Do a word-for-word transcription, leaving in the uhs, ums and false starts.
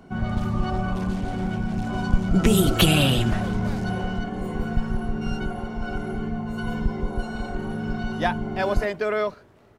B-Game. Ja, en we zijn terug.